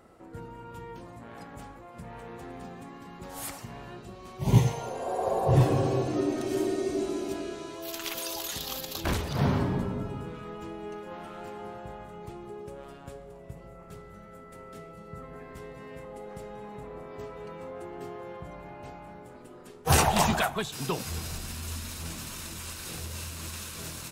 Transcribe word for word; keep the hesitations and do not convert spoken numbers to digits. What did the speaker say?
必须赶快行动！